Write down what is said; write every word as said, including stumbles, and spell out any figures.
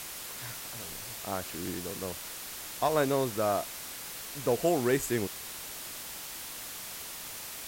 I actually really don't know. All I know is that the whole racing